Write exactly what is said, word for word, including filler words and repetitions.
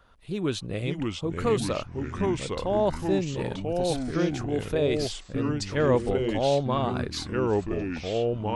He was named he was Hokosa, named Hokosa, a tall, Hokosa, thin man with a spiritual face and terrible, calm eyes. Terrible, calm eyes.